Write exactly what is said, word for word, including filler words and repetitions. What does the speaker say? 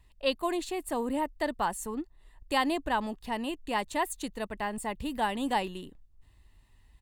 एकोणीसशे चौऱ्याहत्तर पासून त्याने प्रामुख्याने त्याच्याच चित्रपटांसाठी गाणी गायली.